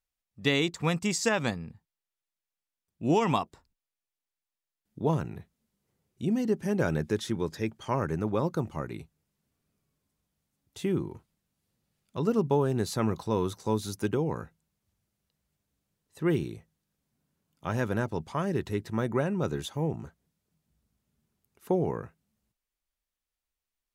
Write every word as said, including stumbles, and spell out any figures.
Day twenty-seven. Warm-up. one. You may depend on it that she will take part in the welcome party. two. A little boy in his summer clothes closes the door. three. I have an apple pie to take to my grandmother's home. four.